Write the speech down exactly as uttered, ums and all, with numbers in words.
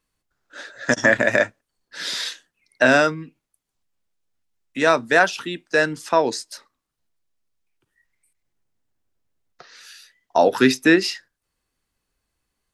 ähm, ja, wer schrieb denn Faust? Auch richtig.